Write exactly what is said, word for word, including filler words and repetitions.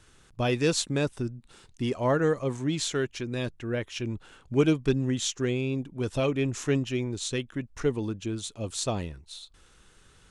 By this method, the ardor of research in that direction would have been restrained without infringing the sacred privileges of science.